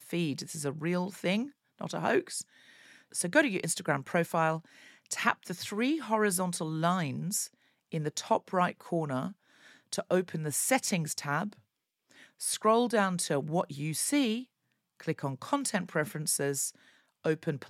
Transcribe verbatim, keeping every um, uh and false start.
feed. This is a real thing, not a hoax. So go to your Instagram profile, tap the three horizontal lines in the top right corner to open the Settings tab, scroll down to What You See, click on Content Preferences, open